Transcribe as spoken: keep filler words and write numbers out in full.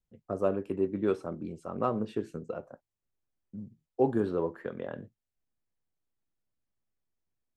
Pazarlık edebiliyorsan bir insanla anlaşırsın zaten. O gözle bakıyorum yani.